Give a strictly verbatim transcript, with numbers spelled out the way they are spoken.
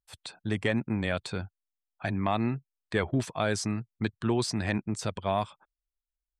Legenden nährte. Ein Mann, der Hufeisen mit bloßen Händen zerbrach